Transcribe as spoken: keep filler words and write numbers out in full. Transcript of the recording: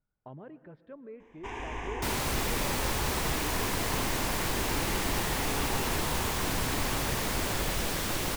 અમારી કસ્ટમ મેડ કેક સાથે